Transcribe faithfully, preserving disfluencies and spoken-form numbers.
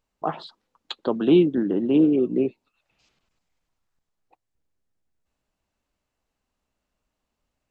احسن. طب ليه ليه ليه؟